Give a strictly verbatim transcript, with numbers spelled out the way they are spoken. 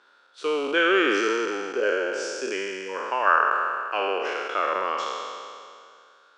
So there is destiny or heart of karma.